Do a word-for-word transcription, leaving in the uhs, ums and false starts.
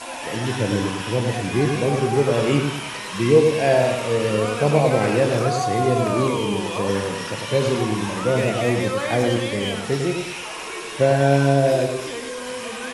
لان لما بتجربها في البيت برضه بيبقى ايه بيبقى آه طبقه معينه بس هي اللي ايه بتختزل الموضوع ده او بتحاول تنفذه. ف